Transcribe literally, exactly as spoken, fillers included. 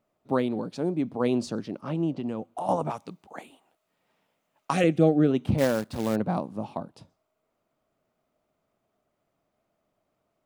brain works. I'm going to be a brain surgeon. I need to know all about the brain. I don't really care to learn about the heart.